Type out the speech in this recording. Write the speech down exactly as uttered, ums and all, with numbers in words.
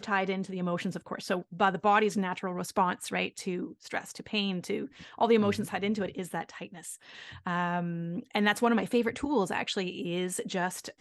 tied into the emotions, of course. So by the body's natural response, right, to stress, to pain, to all the emotions tied into it is that tightness. Um, and that's one of my favorite tools actually, is just